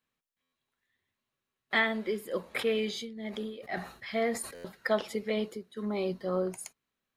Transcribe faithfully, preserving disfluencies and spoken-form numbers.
And is occasionally a pest of cultivated tomatoes.